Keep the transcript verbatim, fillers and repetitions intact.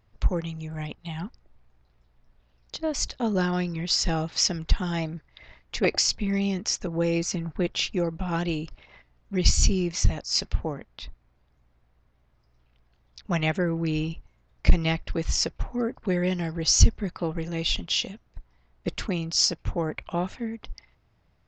supporting you right now. Just allowing yourself some time to experience the ways in which your body receives that support. Whenever we connect with support, we're in a reciprocal relationship between support offered